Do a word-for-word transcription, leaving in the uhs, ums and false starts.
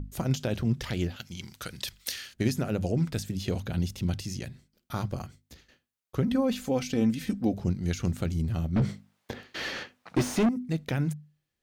Veranstaltungen teilnehmen könnt. Wir wissen alle warum, das will ich hier auch gar nicht thematisieren. Aber könnt ihr euch vorstellen, wie viele Urkunden wir schon verliehen haben? Es sind eine ganze